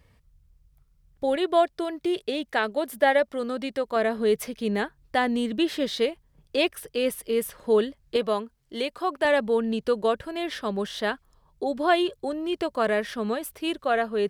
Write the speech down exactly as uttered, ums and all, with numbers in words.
পরিবর্তনটি এই কাগজ দ্বারা প্রণোদিত করা হয়েছে কিনা, তা নির্বিশেষে, এক্সএসএস হোল এবং লেখক দ্বারা বর্ণিত গঠনের সমস্যা, উভয়ই উন্নীত করার সময় স্থির করা হয়েছে।